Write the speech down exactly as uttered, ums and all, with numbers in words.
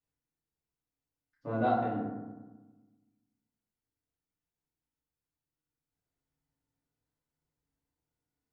فلا ال...